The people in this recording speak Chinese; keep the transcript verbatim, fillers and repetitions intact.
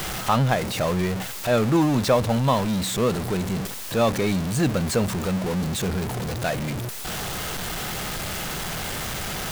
航海条约，还有陆路交通贸易所有的规定，都要给予日本政府跟国民最惠国的待遇。